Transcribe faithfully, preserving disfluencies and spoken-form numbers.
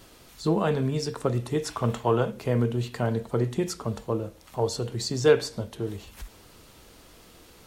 So eine miese Qualitätskontrolle käme durch keine Qualitätskontrolle, außer durch sie selbst natürlich.